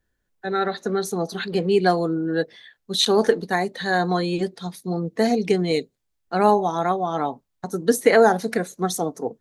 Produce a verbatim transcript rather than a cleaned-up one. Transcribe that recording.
انا رحت مرسى مطروح، جميله وال... والشواطئ بتاعتها ميتها في منتهى الجمال. روعه روعه روعه، هتتبسطي قوي على فكره في مرسى مطروح.